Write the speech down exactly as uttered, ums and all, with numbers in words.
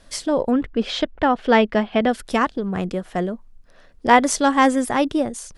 Ladislaw won't be shipped off like a head of cattle, my dear fellow. Ladislaw has his ideas.